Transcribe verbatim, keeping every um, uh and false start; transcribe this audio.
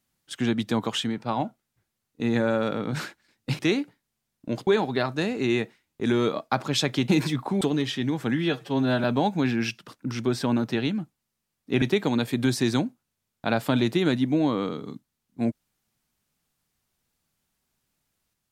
parce que j'habitais encore chez mes parents. Et, euh, et on, ouais, on regardait et, et le, après chaque été, du coup, on tournait chez nous. Enfin, lui, il retournait à la banque. Moi, je, je, je bossais en intérim. Et l'été, comme on a fait deux saisons, à la fin de l'été, il m'a dit, bon, euh, on...